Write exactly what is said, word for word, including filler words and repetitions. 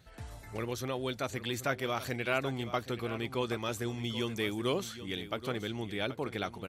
Bueno, pues una vuelta ciclista que va a generar un impacto económico de más de un millón de euros y el impacto a nivel mundial porque la cooperación